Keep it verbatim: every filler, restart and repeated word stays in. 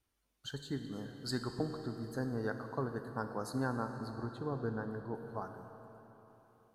Przeciwnie, z jego punktu widzenia jakkolwiek nagła zmiana zwróciłaby na niego uwagę.